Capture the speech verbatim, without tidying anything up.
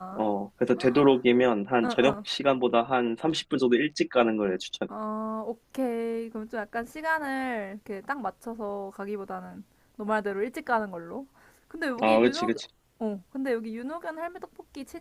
어, 그래서 되도록이면 한 응, 저녁 응. 시간보다 한 삼십 분 정도 일찍 가는 걸 추천해. 어, 오케이. 그럼 좀 약간 시간을 이렇게 딱 맞춰서 가기보다는 너 말대로 일찍 가는 걸로. 근데 여기 아, 그치, 윤호, 그치. 어, 근데 여기 윤호견 할매떡볶이